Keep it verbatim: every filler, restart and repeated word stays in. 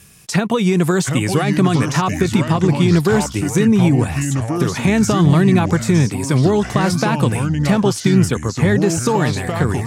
Temple University is ranked among the top fifty public universities in the U S Through hands-on learning opportunities and world-class faculty, Temple students are prepared to soar in their careers.